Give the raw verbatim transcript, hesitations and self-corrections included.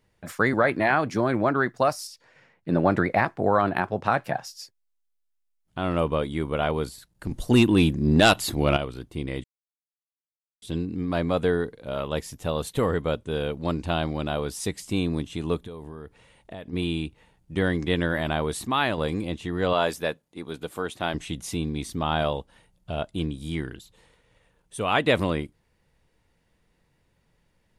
free right now. Join Wondery Plus in the Wondery app or on Apple Podcasts. I don't know about you, but I was completely nuts when I was a teenager. And my mother uh, likes to tell a story about the one time when I was sixteen, when she looked over at me during dinner and I was smiling, and she realized that it was the first time she'd seen me smile uh, in years. So I definitely